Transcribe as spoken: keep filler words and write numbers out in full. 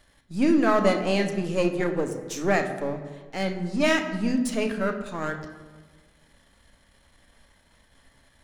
You know that Anne's behavior was dreadful, and yet you take her part.